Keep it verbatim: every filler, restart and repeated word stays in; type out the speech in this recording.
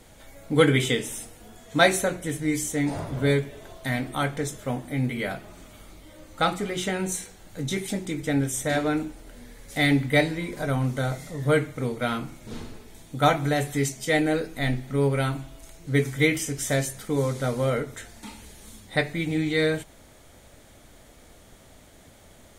Good wishes. Myself Jasbir Singh, work an artist from India. Congratulations Egyptian T V Channel seven and Gallery Around the World program. God bless this channel and program with great success throughout the world. Happy New Year.